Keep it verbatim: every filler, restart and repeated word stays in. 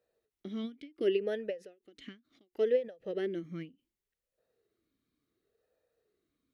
হওঁতে কলিমন বেজৰ কথা সকলোৱে নভবা নহয়।